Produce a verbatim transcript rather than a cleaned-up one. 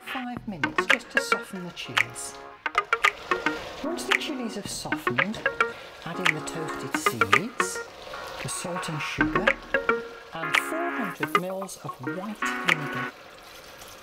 five minutes just to soften the chilies. Once the chilies have softened, add in the toasted seeds, the salt and sugar, and four hundred mils of white vinegar.